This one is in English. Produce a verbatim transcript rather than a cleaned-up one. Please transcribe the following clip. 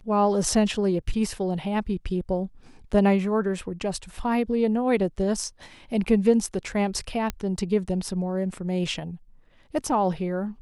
While essentially a peaceful and happy people, the Nyjorders were justifiably annoyed at this and convinced the tramp's captain to give them some more information. It's all here,